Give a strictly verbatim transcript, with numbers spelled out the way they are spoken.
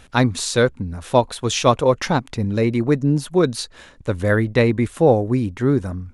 I'm certain a fox was shot or trapped in Lady Widden's woods the very day before we drew them.